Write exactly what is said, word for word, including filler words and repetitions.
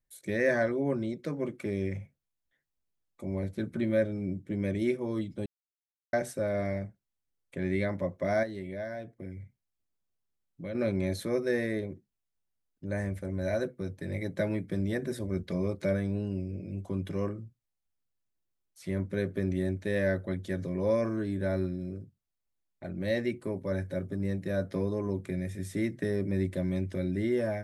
Es que es algo bonito porque como es el primer, primer hijo y no llega a casa, que le digan papá, llegar, pues bueno, en eso de las enfermedades, pues tiene que estar muy pendiente, sobre todo estar en un, un control, siempre pendiente a cualquier dolor, ir al, al médico para estar pendiente a todo lo que necesite, medicamento al día.